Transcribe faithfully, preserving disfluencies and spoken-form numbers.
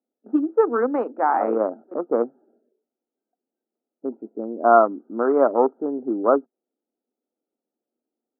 He's the roommate guy. Oh, yeah. Okay. Interesting. Um, Maria Olsen, who was